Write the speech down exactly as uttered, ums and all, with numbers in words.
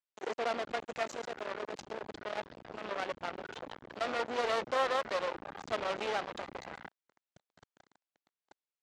Para no practicar eso, pero luego si tengo que esperar, no me vale para mucho. No me olvido del todo, pero se me olvida muchas cosas.